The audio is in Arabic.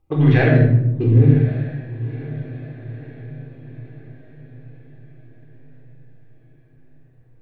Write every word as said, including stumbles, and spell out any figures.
برضه مش عارف الجمهور.